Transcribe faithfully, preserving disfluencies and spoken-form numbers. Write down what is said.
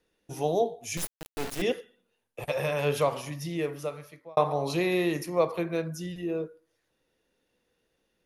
souvent, juste pour me dire, euh, genre, je lui dis, vous avez fait quoi à manger et tout. Après, il me dit, euh,